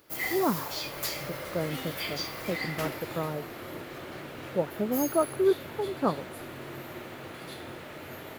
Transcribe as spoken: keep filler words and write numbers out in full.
"What?" exclaimed Hitler, taken by surprise. "What have I got to repent of?"